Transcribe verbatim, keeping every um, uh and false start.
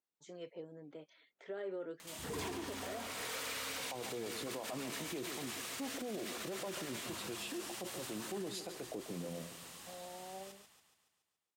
나중에 배우는데 드라이버를 그냥 찾으셨어요? 아, 네. 제가, 아니, 이게 좀 풀고, 그래가지고 이게 제일 쉬울 것 같아서 이걸로 시작했거든요.